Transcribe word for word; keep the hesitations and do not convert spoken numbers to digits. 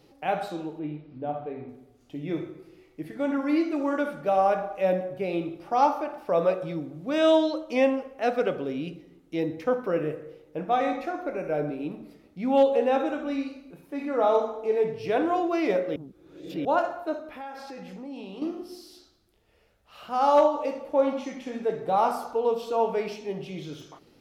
absolutely nothing to you. If you're going to read the Word of God and gain profit from it, you will inevitably interpret it. And by interpret it, I mean you will inevitably figure out, in a general way at least, what the passage means, how it points you to the gospel of salvation in Jesus Christ.